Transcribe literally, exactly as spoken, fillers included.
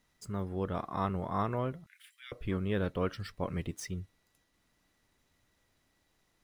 Wurde Arno Arnold, ein früher Pionier der deutschen Sportmedizin.